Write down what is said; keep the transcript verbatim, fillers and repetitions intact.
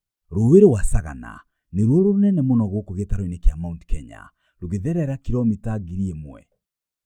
Rũũĩ rwa Sagana nĩruo rũnene mũno gũkũ gĩtarũ-inĩ kĩa Mount Kenya, rũgĩtherera kilomita ngiri ĩmwe.